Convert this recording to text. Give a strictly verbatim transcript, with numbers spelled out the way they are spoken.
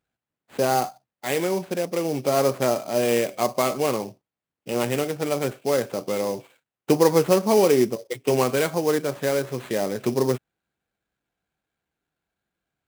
O sea, a mí me gustaría preguntar, o sea, eh, apa- bueno, me imagino que esa es la respuesta, pero tu profesor favorito, que tu materia favorita sea de sociales, tu profesor